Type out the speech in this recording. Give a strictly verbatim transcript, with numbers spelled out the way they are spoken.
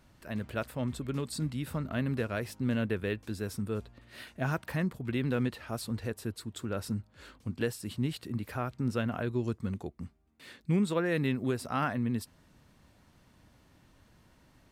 eine Plattform zu benutzen, die von einem der reichsten Männer der Welt besessen wird. Er hat kein Problem damit, Hass und Hetze zuzulassen und lässt sich nicht in die Karten seiner Algorithmen gucken. Nun soll er in den U S A ein Ministerium